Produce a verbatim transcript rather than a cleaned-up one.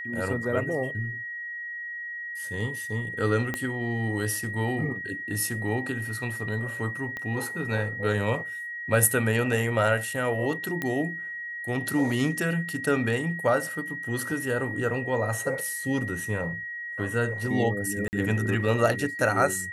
Silvio Era um Santos era bom. clandestino. Sim, sim. Eu lembro que o, esse gol, esse gol que ele fez contra o Flamengo foi pro Puskás, né? Ganhou. Mas também o Neymar tinha outro gol contra o Inter, que também quase foi pro Puskás e era, e era um golaço absurdo, assim, ó. Coisa de Sim, louco, assim. mano, eu Ele vindo lembro, eu driblando lá lembro de desse trás. gol.